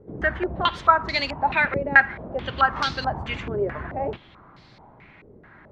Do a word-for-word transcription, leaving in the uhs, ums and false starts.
So a few pop squats are going to get the heart rate up, get the blood pumping. Let's do twenty of them, okay?